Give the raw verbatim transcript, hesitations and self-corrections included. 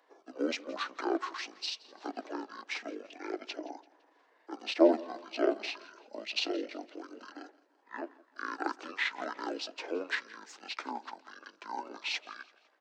The most motion capture scenes within the Planet of the Apes films and Avatar. And the star of the movie is obviously Rosa Salazar playing Lita. Yep. And I think she really nails the tone she used for this character being endearingly sweet.